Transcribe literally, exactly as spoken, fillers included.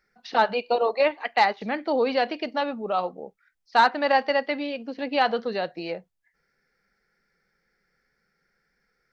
शादी करोगे अटैचमेंट तो हो ही जाती, कितना भी बुरा हो वो, साथ में रहते रहते भी एक दूसरे की आदत हो जाती है।